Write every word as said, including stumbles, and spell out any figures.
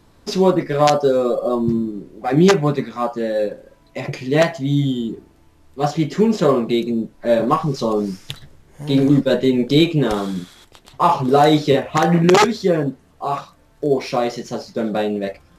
Es wurde gerade, ähm, bei mir wurde gerade erklärt, wie, was wir tun sollen gegen, äh, machen sollen. Hm. Gegenüber den Gegnern. Ach, Leiche, Hallöchen. Ach, oh Scheiße, jetzt hast du dein Bein weg.